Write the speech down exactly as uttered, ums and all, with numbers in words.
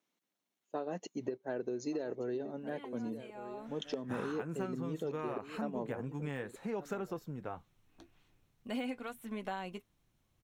فقط ایده پردازی درباره آن نکنیم. ما جامعه علمی 선수가 한국 양궁의 새 역사를 썼습니다. 네, 그렇습니다. 이게